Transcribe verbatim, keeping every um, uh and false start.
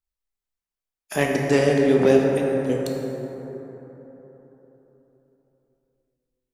And there you were in bed.